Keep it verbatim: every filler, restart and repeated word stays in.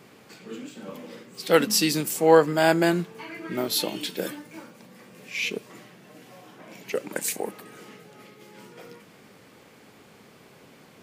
Started season four of Mad Men. No song today. Shit. Drop my fork.